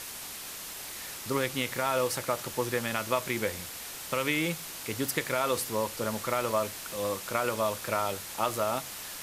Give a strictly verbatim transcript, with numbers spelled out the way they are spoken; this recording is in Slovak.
V druhej knihe Kráľov sa krátko pozrieme na dva príbehy. Prvý, keď judské kráľovstvo, ktorému kráľoval, kráľoval kráľ Aza,